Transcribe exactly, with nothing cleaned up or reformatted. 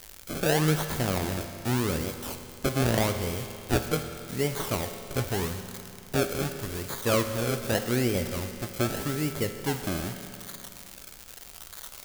Permissione due nuove verso risolvere per riesco per richieste di